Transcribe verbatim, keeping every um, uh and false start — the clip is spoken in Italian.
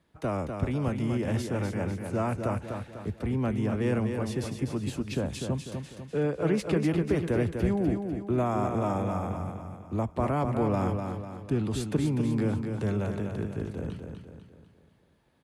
prima di essere realizzata e prima di avere un qualsiasi tipo di successo, eh, rischia di ripetere più la, la, la, la parabola dello streaming del, del, del, del, del